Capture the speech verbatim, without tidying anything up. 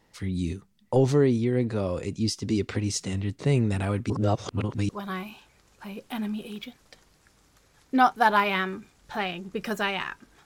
for you? Over a year ago, it used to be a pretty standard thing that I would be... When I play enemy agent. Not that I am playing, because I am.